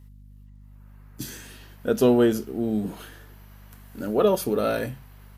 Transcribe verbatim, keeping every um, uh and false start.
That's always ooh. Now what else would I?